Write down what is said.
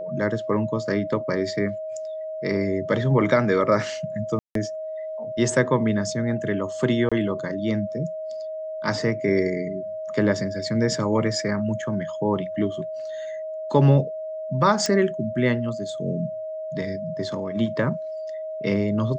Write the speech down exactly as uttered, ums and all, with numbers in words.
le abres por un costadito, parece, eh, parece un volcán, de verdad. Entonces, y esta combinación entre lo frío y lo caliente hace que, que la sensación de sabores sea mucho mejor incluso. Como va a ser el cumpleaños de su, de, de su abuelita, eh, nosotros